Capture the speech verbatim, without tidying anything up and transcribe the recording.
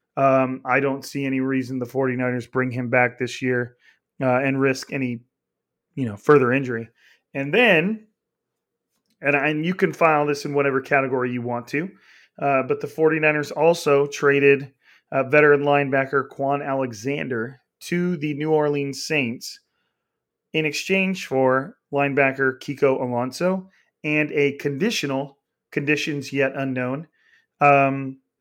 Um, I don't see any reason the 49ers bring him back this year uh, and risk any, you know, further injury. And then, and, and you can file this in whatever category you want to, uh, but the 49ers also traded uh, veteran linebacker Quan Alexander to the New Orleans Saints in exchange for linebacker Kiko Alonso and a conditional, conditions yet unknown, um,